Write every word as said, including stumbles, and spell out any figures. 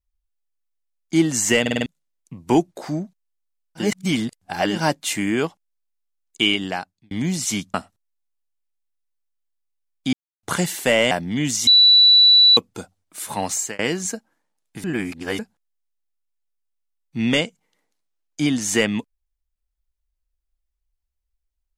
Ils aiment beaucoup la littérature et la musique. Ils préfèrent la musique pop française, le grec, mais ils aiment